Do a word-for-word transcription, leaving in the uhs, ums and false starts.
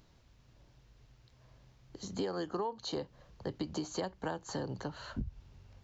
сделай громче на пятьдесят процентов